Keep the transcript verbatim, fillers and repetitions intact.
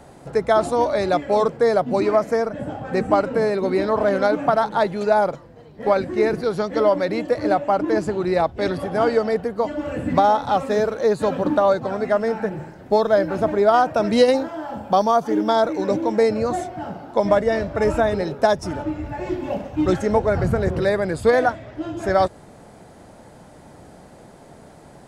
En este caso, el aporte, el apoyo va a ser de parte del gobierno regional para ayudar cualquier situación que lo amerite en la parte de seguridad, pero el sistema biométrico va a ser soportado económicamente por las empresas privadas. También vamos a firmar unos convenios con varias empresas en el Táchira. Lo hicimos con la empresa Nestlé de Venezuela. Se va a